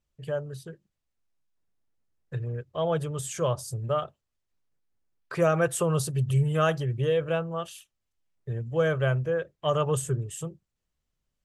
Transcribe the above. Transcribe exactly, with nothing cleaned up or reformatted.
kendisi. E, amacımız şu aslında. Kıyamet sonrası bir dünya gibi bir evren var. E, bu evrende araba sürüyorsun.